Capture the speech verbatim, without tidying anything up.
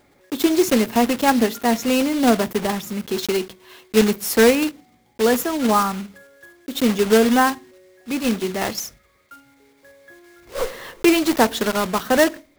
üçüncü sınıf Happy Campers dersliyinin növbəti dərsini keçirik. Unit three, Lesson one. üçüncü bölmə, birinci dərs. Birinci tapşırığa baxırıq.